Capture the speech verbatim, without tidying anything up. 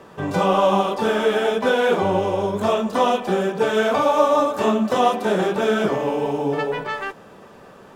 Cantate Deo, cantate Deo, cantate Deo.